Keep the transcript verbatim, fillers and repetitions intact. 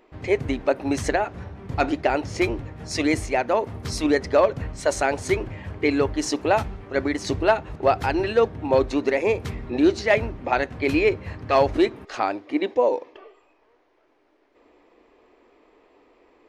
थे दीपक मिश्रा, अभिकांत सिंह, सुरेश यादव, सूरज गौड़, शशांक सिंह, त्रिलोकी शुक्ला, प्रवीण शुक्ला व अन्य लोग मौजूद रहे। न्यूज नाइन भारत के लिए तौफीक खान की रिपोर्ट।